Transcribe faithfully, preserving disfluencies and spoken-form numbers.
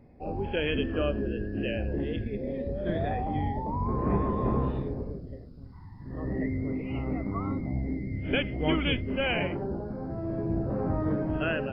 I wish I had a dog with a saddle. Yeah, if you do that, you... Let's do this thing!